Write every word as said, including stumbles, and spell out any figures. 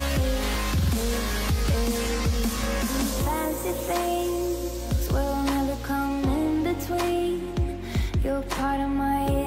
Fancy things will never come in between. You're part of my